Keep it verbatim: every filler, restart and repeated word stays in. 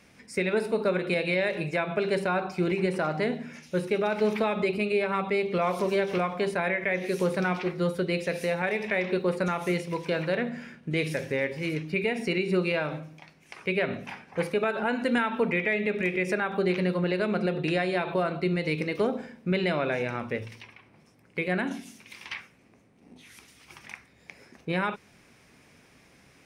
Syllabus को cover किया गया है, एग्जाम्पल के साथ, थ्योरी के साथ है। उसके बाद दोस्तों आप देखेंगे यहाँ पे क्लॉक हो गया, क्लॉक के सारे टाइप के क्वेश्चन आप दोस्तों देख सकते हैं, हर एक टाइप के क्वेश्चन आप इस बुक के अंदर देख सकते हैं। ठीक है, सीरीज हो गया। ठीक है, उसके बाद अंत में आपको डेटा इंटरप्रिटेशन आपको देखने को मिलेगा, मतलब डी आई आपको अंतिम में देखने को मिलने वाला है यहाँ पे। ठीक है ना, यहाँ